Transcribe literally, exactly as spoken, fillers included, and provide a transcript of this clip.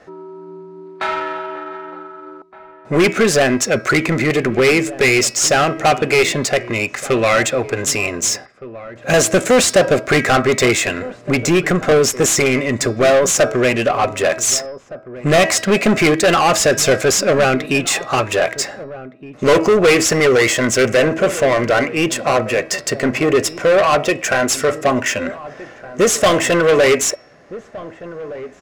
We present a pre-computed wave-based sound propagation technique for large open scenes. As the first step of pre-computation, we decompose the scene into well-separated objects. Next, we compute an offset surface around each object. Local wave simulations are then performed on each object to compute its per-object transfer function. This function relates